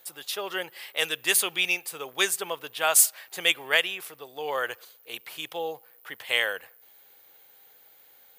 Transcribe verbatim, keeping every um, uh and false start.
to the children, and the disobedient to the wisdom of the just, to make ready for the Lord a people prepared.